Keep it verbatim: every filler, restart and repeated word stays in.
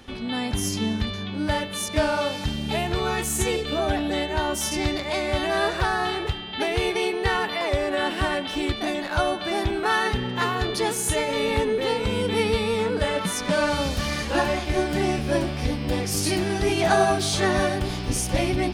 Nights young, let's go. N Y C, Portland, Austin, Anaheim. Maybe not Anaheim, keep an open mind. I'm just saying, baby, let's go. Like a river connects to the ocean, this pavement